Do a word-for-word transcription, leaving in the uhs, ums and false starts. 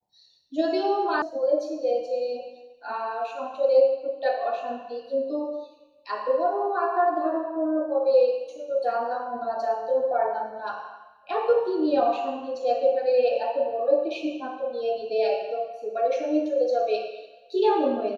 যদিও মা বলেছিলে যে আ সংসারে টুকটাক অশান্তি কিন্তু এত বড় আকার ধারণ করল কবে? কিছু তো জানলামও না, জানতেও পারলাম না। এত কি নিয়ে অশান্তি যে একেবারে এত বড় একটা সিদ্ধান্ত নিয়ে নিলে একদম সেপারেশন এই চলে যাবে। কি এমন হয়ে